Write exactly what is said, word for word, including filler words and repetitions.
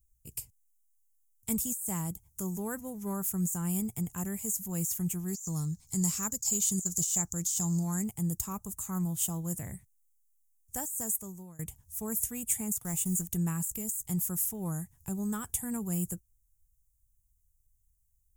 And he said, The Lord will roar from Zion and utter his voice from Jerusalem, and the habitations of the shepherds shall mourn, and the top of Carmel shall wither. Thus says the Lord, For three transgressions of Damascus, and for four, I will not turn away the